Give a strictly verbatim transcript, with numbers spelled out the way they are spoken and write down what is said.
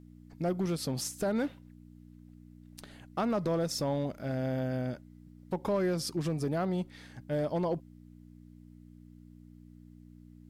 Na górze są sceny, a na dole są e, pokoje z urządzeniami. E, ono